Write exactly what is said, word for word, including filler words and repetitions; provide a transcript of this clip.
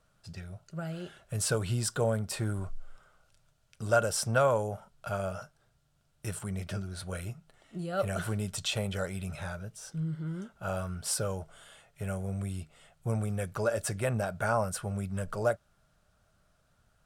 to do. Right. And so he's going to let us know uh, if we need to lose weight. Yep. You know, if we need to change our eating habits. Mm-hmm. Um, so, you know, when we when we neglect, it's again that balance. When we neglect